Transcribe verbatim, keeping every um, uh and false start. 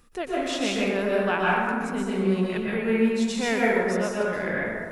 Doctor Shango laughed continually and bringing each chair close up to her.